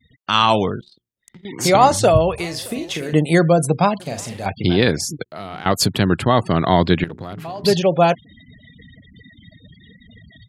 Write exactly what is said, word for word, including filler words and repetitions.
hours. He also is featured in Earbuds, the podcasting documentary. He is. Uh, out September twelfth on all digital platforms. All digital platforms.